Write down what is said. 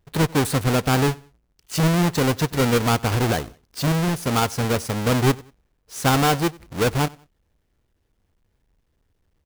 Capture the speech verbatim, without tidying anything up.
चित्रको सफलताले चीनी चलचित्र निर्माताहरूलाई चीनी समाजसँग सम्बन्धित सामाजिक यथार्थ